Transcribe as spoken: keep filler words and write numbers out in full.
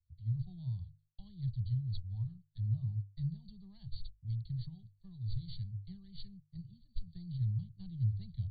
Beautiful lawn. All you have to do is water and mow, and they'll do the rest. Weed control, fertilization, aeration, and even some things you might not even think of.